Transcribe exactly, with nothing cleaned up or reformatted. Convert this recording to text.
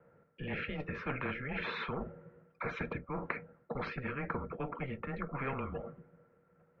Les fils des soldats juifs sont, à cette époque, considérés comme propriété du gouvernement.